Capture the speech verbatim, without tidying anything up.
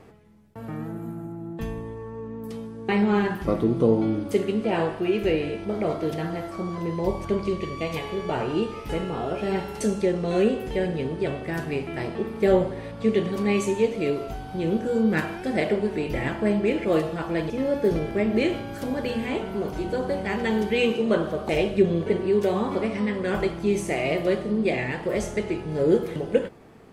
Mai Hoa và Tuấn Tôn xin kính chào quý vị. Bắt đầu từ năm hai không hai mốt, trong chương trình ca nhạc thứ bảy sẽ mở ra sân chơi mới cho những dòng ca Việt tại Úc Châu. Chương trình hôm nay sẽ giới thiệu những gương mặt có thể trong quý vị đã quen biết rồi, hoặc là chưa từng quen biết, không có đi hát mà chỉ có cái khả năng riêng của mình và sẽ dùng tình yêu đó và cái khả năng đó để chia sẻ với thính giả của ét bê ét Việt ngữ. Mục đích